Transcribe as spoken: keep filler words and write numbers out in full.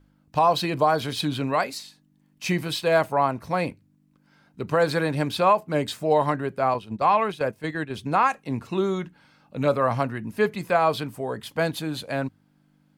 Policy advisor Susan Rice, Chief of Staff Ron Klain. The president himself makes four hundred thousand dollars. That figure does not include another one hundred fifty thousand dollars for expenses and